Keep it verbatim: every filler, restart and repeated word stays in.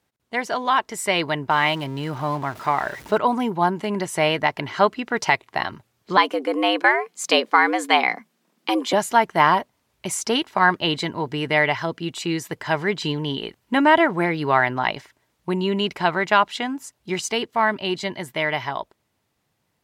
There's a lot to say when buying a new home or car, but only one thing to say that can help you protect them. Like a good neighbor, State Farm is there. And just like that, a State Farm agent will be there to help you choose the coverage you need, no matter where you are in life. When you need coverage options, your State Farm agent is there to help.